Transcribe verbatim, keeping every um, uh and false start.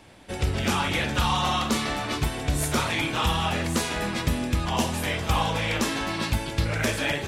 Ja je tam, starý nález, a opäť